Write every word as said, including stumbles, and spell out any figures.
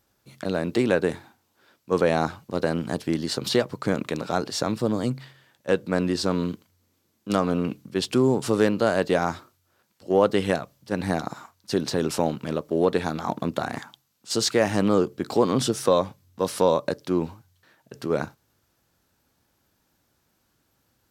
eller en del af det, må være, hvordan at vi ligesom ser på køn generelt i samfundet, ikke? At man ligesom, når man, hvis du forventer, at jeg bruger det her, den her tiltaleform, eller bruger det her navn om dig, så skal jeg have noget begrundelse for, hvorfor at du, at du er